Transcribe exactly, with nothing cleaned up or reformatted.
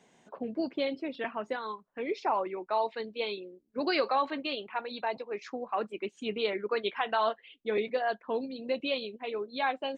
恐怖片确实好像很少有高分电影，如果有高分电影他们一般就会出好几个系列，如果你看到有一个同名的电影它有一二三